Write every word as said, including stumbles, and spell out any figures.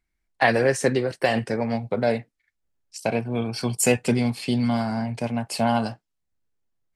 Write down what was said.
Eh, deve essere divertente comunque, dai, stare su- sul set di un film internazionale.